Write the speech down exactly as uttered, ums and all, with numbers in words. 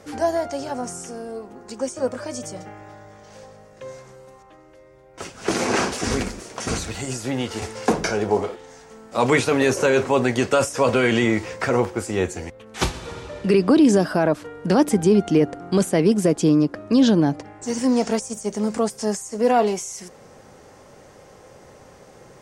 Да-да, это я вас э, пригласила. Проходите. Ой, Господи, извините, ради бога. Обычно мне ставят под ноги таз с водой или коробку с яйцами. Григорий Захаров, двадцать девять лет, массовик-затейник, не женат. Это вы меня простите, это мы просто собирались...